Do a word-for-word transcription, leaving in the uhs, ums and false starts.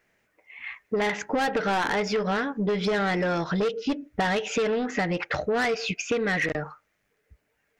La Squadra Azzurra devient alors l'équipe par excellence avec trois succès majeurs.